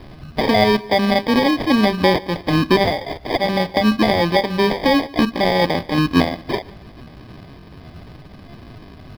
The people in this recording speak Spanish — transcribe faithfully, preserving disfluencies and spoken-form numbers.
La natural son las verdes templadas, las templadas verdes templadas templadas.